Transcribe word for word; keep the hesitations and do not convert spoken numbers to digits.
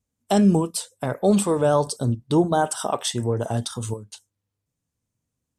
En moet er onverwijld een doelmatige actie worden uitgevoerd.